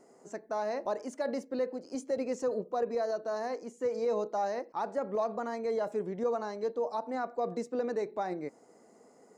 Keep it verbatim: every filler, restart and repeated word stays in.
सकता है और इसका डिस्प्ले कुछ इस तरीके से ऊपर भी आ जाता है। इससे ये होता है आप जब ब्लॉग बनाएंगे या फिर वीडियो बनाएंगे तो अपने आप को आप डिस्प्ले में देख पाएंगे।